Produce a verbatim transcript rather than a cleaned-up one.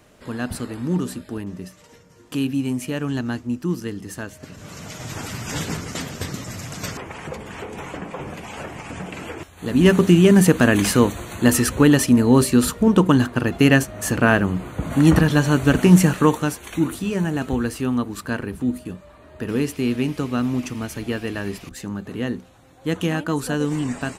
colapso de muros y puentes, que evidenciaron la magnitud del desastre. La vida cotidiana se paralizó, las escuelas y negocios junto con las carreteras cerraron, mientras las advertencias rojas urgían a la población a buscar refugio. Pero este evento va mucho más allá de la destrucción material, ya que ha causado un impacto